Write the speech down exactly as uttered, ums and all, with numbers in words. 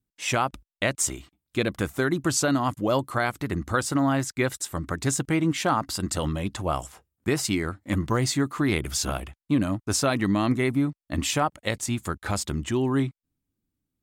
Shop Etsy. Get up to thirty percent off well-crafted and personalized gifts from participating shops until May twelfth. This year, embrace your creative side. You know, the side your mom gave you. And shop Etsy for custom jewelry,